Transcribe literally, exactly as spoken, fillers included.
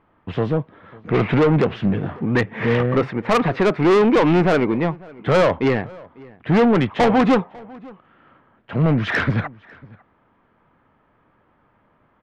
없어서 별로 두려운 게 없습니다. 네, 네. 그렇습니다. 사람 자체가 두려운 게 없는 사람이군요. 저요? 예. 두려운 건 있죠. 어, 뭐죠? 정말 무식한 사람.